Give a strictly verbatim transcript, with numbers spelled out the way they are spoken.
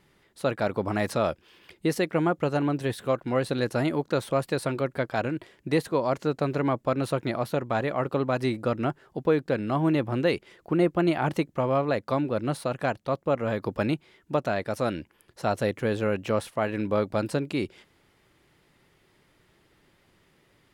सरकारको भनाइ छ। यसै क्रममा प्रधानमन्त्री स्कट मोरिसनले चाहिँ उक्त स्वास्थ्य सङ्कटका कारण देशको अर्थतन्त्रमा पर्न सक्ने असरबारे अड्कलबाजी गर्न उपयुक्त नहुने भन्दै कुनै पनि आर्थिक प्रभावलाई कम गर्न सरकार तत्पर रहेको पनि बताएका छन्। साथै ट्रेजरर जोस फ्राइडेनबर्ग भन्छन् कि